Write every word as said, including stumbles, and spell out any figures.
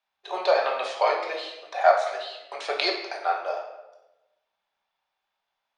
untereinander freundlich und herzlich und vergebt einander.